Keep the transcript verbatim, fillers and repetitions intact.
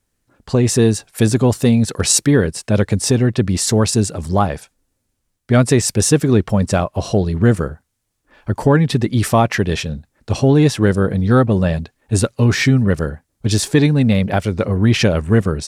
places, physical things, or spirits that are considered to be sources of life. Beyoncé specifically points out a holy river. According to the Ifa tradition, the holiest river in Yoruba land is the Oshun River, which is fittingly named after the Orisha of rivers,